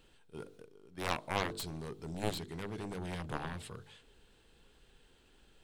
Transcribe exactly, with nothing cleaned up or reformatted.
uh, the arts and the, the music and everything that we have to offer.